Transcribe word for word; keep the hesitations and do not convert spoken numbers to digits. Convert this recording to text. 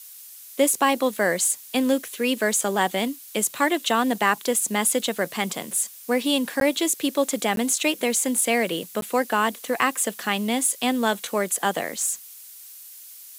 This Bible verse, in Luke three verse eleven, is part of John the Baptist's message of repentance, where he encourages people to demonstrate their sincerity before God through acts of kindness and love towards others.